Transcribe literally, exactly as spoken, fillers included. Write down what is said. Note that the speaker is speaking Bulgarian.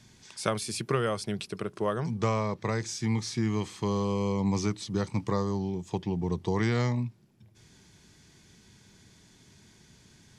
Сам си си проявял снимките, предполагам? Да, правих си, имах си в а, мазето си бях направил фотолаборатория.